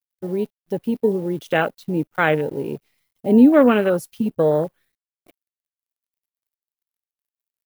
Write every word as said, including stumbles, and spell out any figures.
reach the people who reached out to me privately. And you were one of those people.